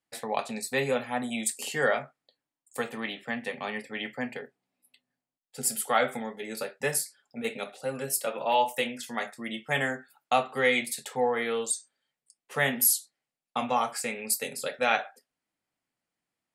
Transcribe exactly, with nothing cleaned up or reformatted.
for watching this video on how to use Cura for three D printing on your three D printer. Please subscribe for more videos like this. I'm making a playlist of all things for my three D printer, upgrades, tutorials, prints, unboxings, things like that.